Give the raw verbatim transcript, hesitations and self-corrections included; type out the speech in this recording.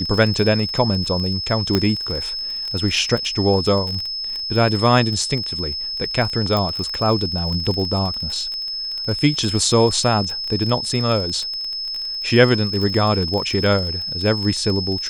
He prevented any comment on the encounter with Heathcliff as we stretched towards home, but I divined instinctively that Catherine's heart was clouded now in double darkness. Her features were so sad they did not seem hers. She evidently regarded what she had heard as every syllable true.